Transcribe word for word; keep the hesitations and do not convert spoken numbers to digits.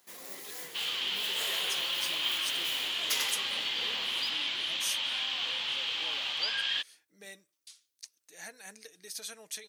Men han, han lister sådan nogle ting